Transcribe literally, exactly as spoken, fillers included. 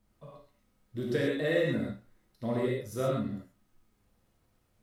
de telle haine dans les hommes.